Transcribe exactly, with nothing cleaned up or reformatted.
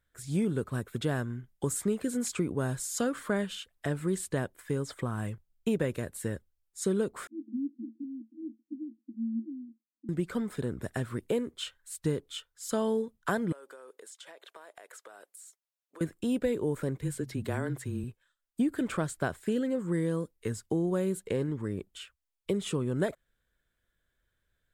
You look like the gem. Or sneakers and streetwear so fresh, every step feels fly. eBay gets it. So look f- and be confident that every inch, stitch, sole, and logo is checked by experts. With eBay Authenticity Guarantee, you can trust that feeling of real is always in reach. Ensure your next